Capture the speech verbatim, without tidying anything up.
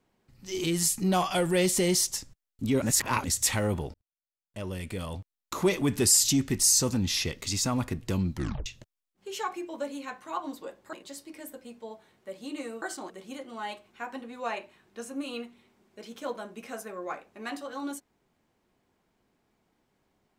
is not a racist. You're this app is terrible. L A girl. Quit with the stupid southern shit, because you sound like a dumb bitch. He shot people that he had problems with. Just because the people that he knew personally, that he didn't like, happened to be white, doesn't mean that he killed them because they were white. And mental illness